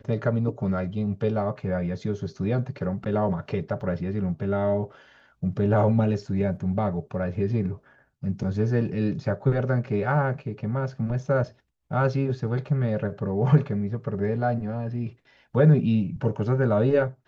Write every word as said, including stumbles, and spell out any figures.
en el camino con alguien, un pelado que había sido su estudiante, que era un pelado maqueta, por así decirlo, un pelado, un pelado mal estudiante, un vago, por así decirlo. Entonces él, él- se acuerdan que, ah, ¿qué, qué más? ¿Cómo estás? Ah, sí, usted fue el que me reprobó, el que me hizo perder el año, ah, sí. Bueno, y por cosas de la vida.